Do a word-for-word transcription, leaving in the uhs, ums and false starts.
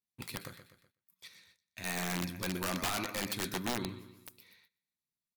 Kippur. And when the Ramban entered the room,